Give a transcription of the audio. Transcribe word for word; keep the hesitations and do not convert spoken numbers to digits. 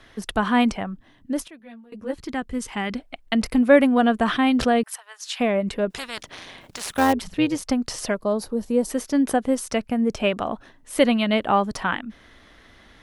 Just behind him, Mister Grimwig lifted up his head, and converting one of the hind legs of his chair into a pivot, described three distinct circles with the assistance of his stick and the table, sitting in it all the time.